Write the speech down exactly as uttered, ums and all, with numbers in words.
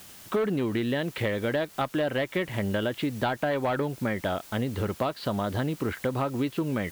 कड निवडिल्ल्यान खेळगड्याक आपल्या रॅकेट हँडलाची दाटाय वाडोवंक मेळटा आनी धरपाक समाधानी पृश्ठभाग वेंचूंक मेळटा.